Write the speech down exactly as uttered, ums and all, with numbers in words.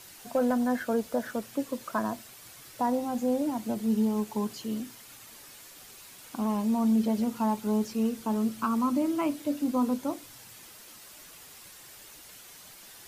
করলাম না, শরীরটা সত্যি খুব খারাপ। তারই মাঝে আপলোড ভিডিও করছি আর মন মেজাজও খারাপ রয়েছে, কারণ আমাদের লাইফটা কি বলতো,